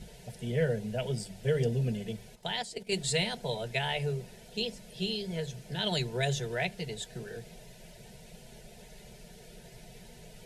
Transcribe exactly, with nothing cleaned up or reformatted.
off the air, and that was very illuminating. Classic example, a guy who, he, he has not only resurrected his career,